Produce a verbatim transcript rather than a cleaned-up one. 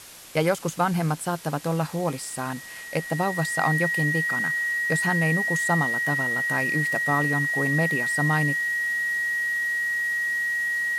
Ja joskus vanhemmat saattavat olla huolissaan, että vauvassa on jokin vikana, jos hän ei nuku samalla tavalla tai yhtä paljon kuin mediassa mainittu.